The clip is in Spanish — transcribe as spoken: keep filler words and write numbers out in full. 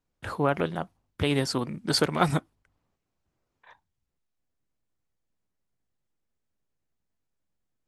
jugarlo en la Play de su, de su hermano.